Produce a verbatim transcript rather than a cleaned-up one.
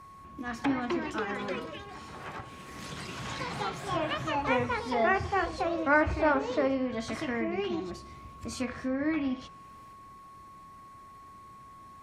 নাচনি মাছের First I'll show you the security cameras. The security